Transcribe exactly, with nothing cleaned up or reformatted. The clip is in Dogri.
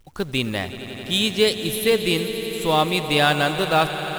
मुख दिन है, की जे इस्से दिन स्वामी दयानंद दा